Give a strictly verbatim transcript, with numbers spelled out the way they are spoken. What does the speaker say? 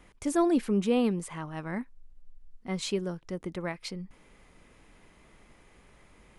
'Tis only from James, however," as she looked at the direction.